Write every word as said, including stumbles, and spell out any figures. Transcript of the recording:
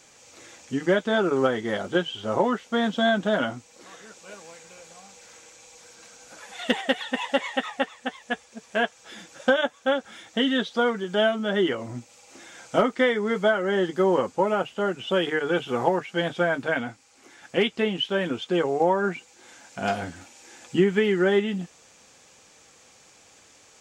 You've got the other leg out. This is a horse fence antenna. He just throwed it down the hill. Okay, we're about ready to go up. What I started to say here, this is a horse fence antenna. eighteen stainless steel wires, uh, U V rated.